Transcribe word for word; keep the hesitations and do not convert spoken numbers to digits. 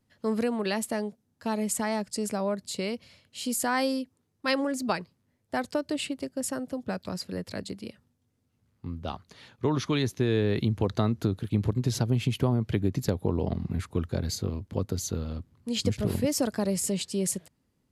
în vremurile astea în care să ai acces la orice și să ai mai mulți bani. Dar totuși, uite că s-a întâmplat o astfel de tragedie. Da. Rolul școlii este important. Cred că important este să avem și niște oameni pregătiți acolo în școli care să poată să... Niște știu, profesori care să știe să